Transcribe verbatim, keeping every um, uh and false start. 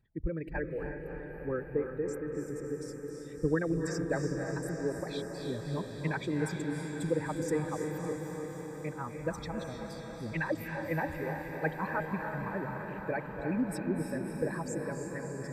We put them in a category where they, this, this, this, this, this. But we're not willing to sit down with them and ask them real questions, yeah. you know, and actually listen to, to what they have to say and how they feel. And um, that's a challenge for us. Yeah. And I and I feel like I have people in my life that I completely disagree with them, but I have to sit down with them and listen.